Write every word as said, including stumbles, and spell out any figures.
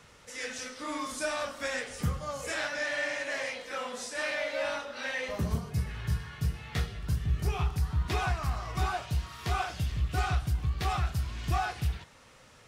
Get your crucifix. Seven, eight, don't stay up late. What? What? What? What? What? What?